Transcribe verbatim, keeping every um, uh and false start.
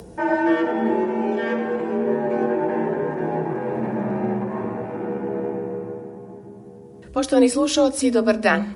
Poštovani slušalci, dobar dan.